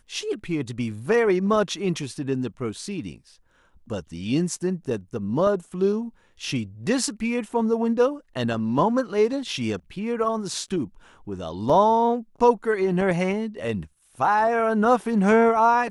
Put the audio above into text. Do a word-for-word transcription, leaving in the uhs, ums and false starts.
She appeared to be very much interested in the proceedings, but the instant that the mud flew, she disappeared from the window, and a moment later she appeared on the stoop with a long poker in her hand and fire enough in her eye